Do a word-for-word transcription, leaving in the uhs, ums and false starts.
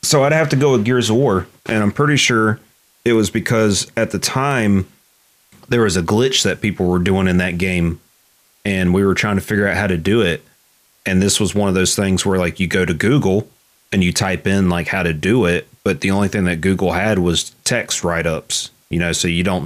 So I'd have to go with Gears of War, and I'm pretty sure it was because at the time there was a glitch that people were doing in that game, and we were trying to figure out how to do it. And this was one of those things where like you go to Google and you type in like how to do it, but the only thing that Google had was text write-ups, you know, so you don't